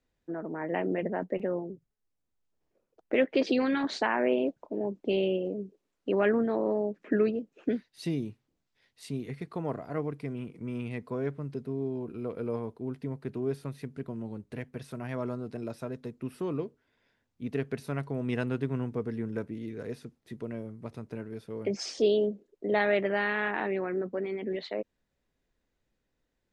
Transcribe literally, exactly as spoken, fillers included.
normal, en verdad, pero, pero que si uno sabe, como que igual uno fluye. Sí, sí, es que es como raro porque mi, mis ecoes, ponte tú, lo- los últimos que tuve son siempre como con tres personas evaluándote en la sala, estás tú solo, y tres personas como mirándote con un papel y un lápiz. Y eso sí pone bastante nervioso, weón. Sí, la verdad, a mí igual me pone nerviosa.